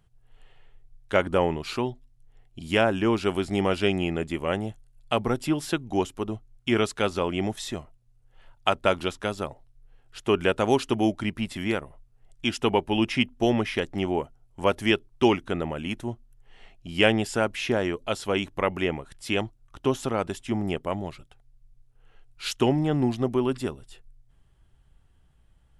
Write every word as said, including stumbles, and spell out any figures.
Когда он ушел, я, лежа в изнеможении на диване, обратился к Господу и рассказал ему все, а также сказал, что для того, чтобы укрепить веру и чтобы получить помощь от Него в ответ только на молитву, я не сообщаю о своих проблемах тем, кто с радостью мне поможет. Что мне нужно было делать?